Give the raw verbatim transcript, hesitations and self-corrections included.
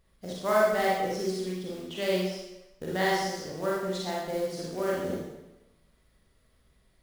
As far back as history can be traced, the masses of workers have been subordinate